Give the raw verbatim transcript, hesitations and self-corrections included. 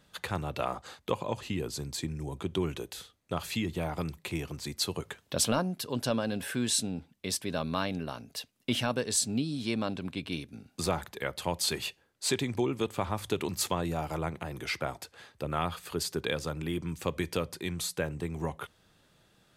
Kanada, doch auch hier sind sie nur geduldet. Nach vier Jahren kehren sie zurück. Das Land unter meinen Füßen ist wieder mein Land. Ich habe es nie jemandem gegeben, sagt er trotzig. Sitting Bull wird verhaftet und zwei Jahre lang eingesperrt. Danach fristet er sein Leben verbittert im Standing Rock.